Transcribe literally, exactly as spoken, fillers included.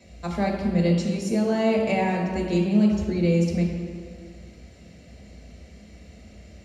after I committed to U C L A, and they gave me like three days to make